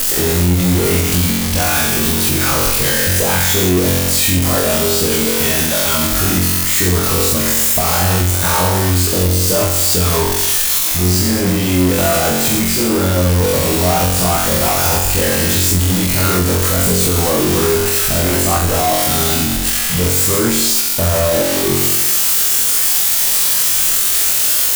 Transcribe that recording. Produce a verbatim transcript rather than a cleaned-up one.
really dive into how the characters actually like two-part episode, and um, pretty sure it was like five hours of stuff. So it's gonna be uh, two weeks in a row, a lot of talk about healthcare, just to give you kind of the preface of what we're uh, gonna talk about. Um, the first. Uh,